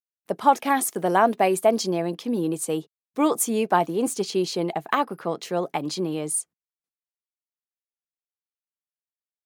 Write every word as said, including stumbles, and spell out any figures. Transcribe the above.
the podcast for the land-based engineering community, brought to you by the Institution of Agricultural Engineers.